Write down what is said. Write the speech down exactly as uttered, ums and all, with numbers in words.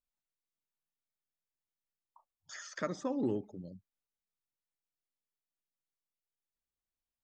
Os caras são loucos, mano.